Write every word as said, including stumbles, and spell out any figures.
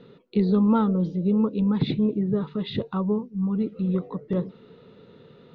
Izo mpano zirimo imashini izafasha abo muri iyo koperative